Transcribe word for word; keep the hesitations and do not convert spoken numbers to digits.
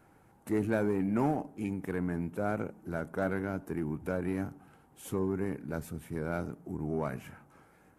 que es la de no incrementar la carga tributaria sobre la sociedad uruguaya.